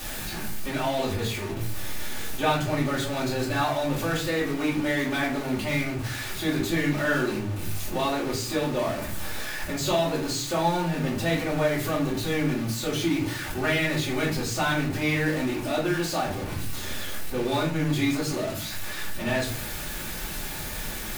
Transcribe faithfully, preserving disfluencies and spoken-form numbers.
in all of history. John twenty verse one says, "Now on the first day of the week, Mary Magdalene came to the tomb early, while it was still dark, and saw that the stone had been taken away from the tomb. And so she ran and she went to Simon Peter and the other disciple, the one whom Jesus loved, and asked,